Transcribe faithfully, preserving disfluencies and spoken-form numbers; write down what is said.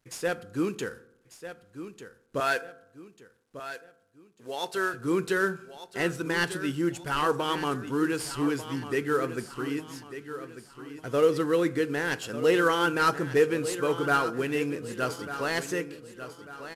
Except Gunter. Except Gunter. But Except Gunter. But Walter Gunter ends the match with a huge power bomb on Brutus, who is the bigger of the Creeds. I thought it was a really good match. And later on, Malcolm Bivens spoke about winning the Dusty Classic.